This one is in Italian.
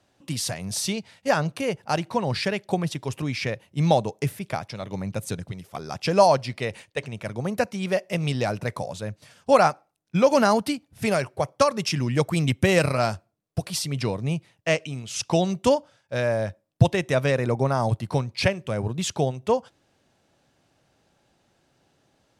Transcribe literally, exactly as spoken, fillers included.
i sensi e anche a riconoscere come si costruisce in modo efficace un'argomentazione, quindi fallacie logiche, tecniche argomentative e mille altre cose. Ora, Logonauti fino al quattordici luglio, quindi per pochissimi giorni, è in sconto, eh, potete avere Logonauti con cento euro di sconto.